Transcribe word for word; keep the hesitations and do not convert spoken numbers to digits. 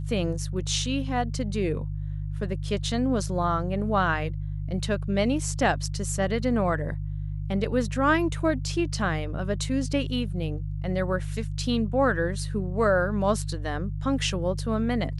things which she had to do, for the kitchen was long and wide, and took many steps to set it in order, and it was drawing toward tea-time of a Tuesday evening, and there were fifteen boarders who were, most of them, punctual to a minute.